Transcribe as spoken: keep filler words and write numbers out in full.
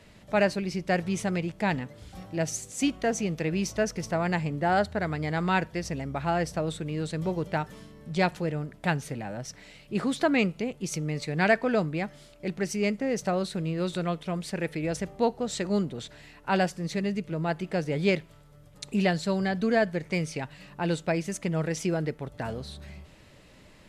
para solicitar visa americana. Las citas y entrevistas que estaban agendadas para mañana martes en la Embajada de Estados Unidos en Bogotá ya fueron canceladas. Y justamente, y sin mencionar a Colombia, el presidente de Estados Unidos, Donald Trump, se refirió hace pocos segundos a las tensiones diplomáticas de ayer y lanzó una dura advertencia a los países que no reciban deportados.